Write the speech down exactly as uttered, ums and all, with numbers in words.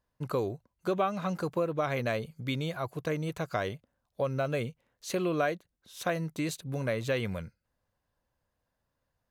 खौ गोबां हांखोफोर बाहायनाय बिनि आखुथायनि थाखाय अन्नानै सेलुलॉयड साइंटिस्ट बुंनाय जायोमोन।